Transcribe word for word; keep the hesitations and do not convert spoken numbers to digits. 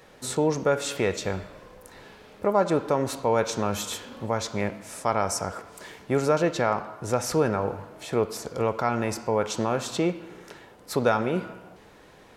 służbę w świecie. Prowadził tą społeczność właśnie w Farasach. Już za życia zasłynął wśród lokalnej społeczności cudami.